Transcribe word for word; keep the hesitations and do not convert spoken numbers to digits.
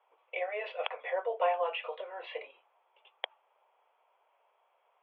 Areas of comparable biological diversity.